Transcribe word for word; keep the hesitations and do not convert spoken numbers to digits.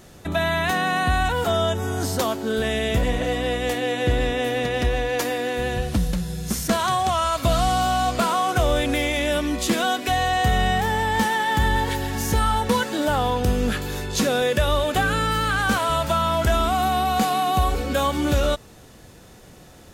bé hơn giọt lệ. Sao hòa vỡ bao nỗi niềm chưa kể, sao buốt lòng trời đâu đã vào đông đom lửa.